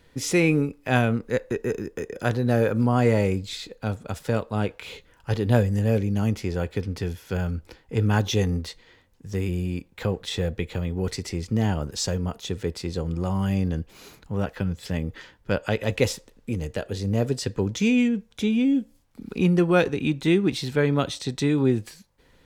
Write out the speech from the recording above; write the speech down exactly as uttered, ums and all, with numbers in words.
Seeing, um, I don't know, at my age, I've, I felt like, I don't know, in the early nineties, I couldn't have um, imagined the culture becoming what it is now, that so much of it is online and all that kind of thing. But I, I guess, you know, that was inevitable. Do you, do you, in the work that you do, which is very much to do with